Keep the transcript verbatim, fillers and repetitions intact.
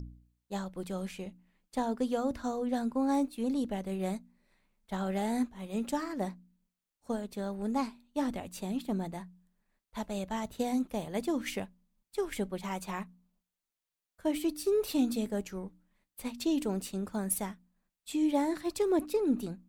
要不就是找个由头让公安局里边的人找人把人抓了，或者无奈要点钱什么的，他北霸天给了就是就是不差钱。可是今天这个主在这种情况下居然还这么镇定，